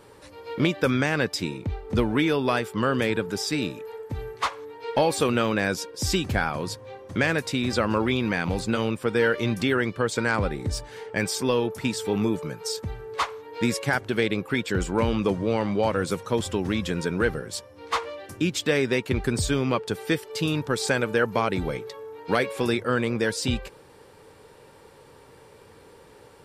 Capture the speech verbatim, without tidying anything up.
Meet the manatee, the real-life mermaid of the sea. Also known as sea cows, manatees are marine mammals known for their endearing personalities and slow, peaceful movements. These captivating creatures roam the warm waters of coastal regions and rivers. Each day they can consume up to fifteen percent of their body weight, rightfully earning their sea